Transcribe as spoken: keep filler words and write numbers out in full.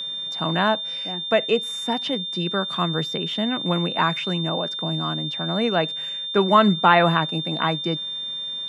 tone up. Yeah. But it's such a deeper conversation when we actually know what's going on internally. Like the one biohacking thing I did